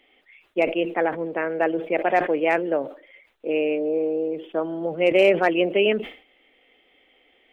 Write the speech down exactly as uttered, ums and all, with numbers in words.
Y aquí está la Junta de Andalucía para apoyarlo. Eh, son mujeres valientes y